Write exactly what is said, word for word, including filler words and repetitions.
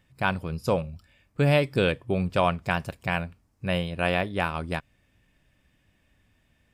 การขนส่งเพื่อให้เกิดวงจรการจัดการในระยะยาวอย่าง